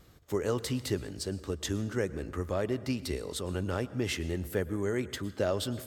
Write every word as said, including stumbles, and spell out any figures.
For L T Timmons and Platoon Dregman provided details on a night mission in February two thousand